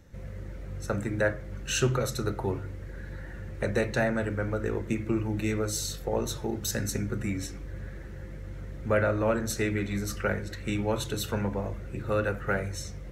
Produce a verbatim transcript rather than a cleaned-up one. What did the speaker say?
something that shook us to the core. At that time, I remember there were people who gave us false hopes and sympathies. But our Lord and Savior Jesus Christ, He watched us from above. He heard our cries.